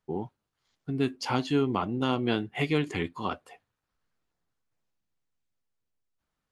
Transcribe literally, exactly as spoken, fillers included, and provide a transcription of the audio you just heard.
고 근데 자주 만나면 해결될 것 같아.